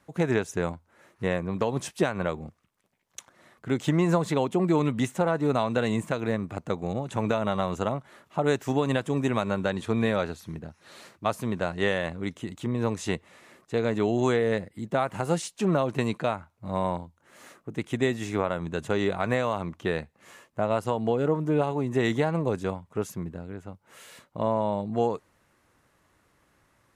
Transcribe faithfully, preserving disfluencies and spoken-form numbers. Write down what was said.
꼭 해드렸어요. 예, 너무 춥지 않으라고. 그리고 김민성 씨가 쫑디 오늘 미스터 라디오 나온다는 인스타그램 봤다고 정다은 아나운서랑 하루에 두 번이나 쫑디를 만난다니 좋네요 하셨습니다. 맞습니다. 예, 우리 기, 김민성 씨. 제가 이제 오후에 이따 다섯 시쯤 나올 테니까, 어, 그때 기대해 주시기 바랍니다. 저희 아내와 함께 나가서 뭐 여러분들하고 이제 얘기하는 거죠. 그렇습니다. 그래서, 어, 뭐,